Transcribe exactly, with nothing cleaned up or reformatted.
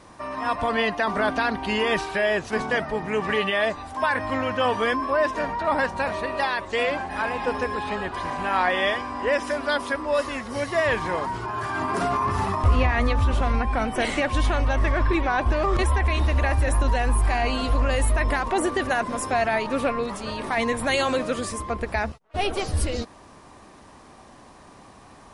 Ja pamiętam, bratanki, jeszcze z występów w Lublinie, w Parku Ludowym, bo jestem trochę starszy daty, ale do tego się nie przyznaję. Jestem zawsze młody z młodzieżą. Ja nie przyszłam na koncert, ja przyszłam dla tego klimatu. Jest taka integracja studencka i w ogóle jest taka pozytywna atmosfera i dużo ludzi, fajnych znajomych, dużo się spotyka. Hej dziewczyny!